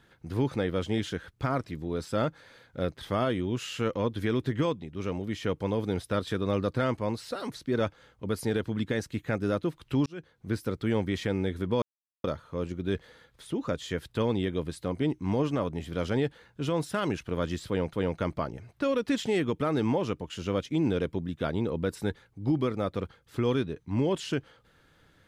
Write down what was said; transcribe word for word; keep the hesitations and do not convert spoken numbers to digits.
dwóch najważniejszych partii w U S A trwa już od wielu tygodni. Dużo mówi się o ponownym starcie Donalda Trumpa. On sam wspiera obecnie republikańskich kandydatów, którzy wystartują w jesiennych wyborach. Choć gdy wsłuchać się w ton jego wystąpień, można odnieść wrażenie, że on sam już prowadzi swoją twoją kampanię. Teoretycznie jego plany może pokrzyżować inny republikanin, obecny gubernator Florydy, młodszy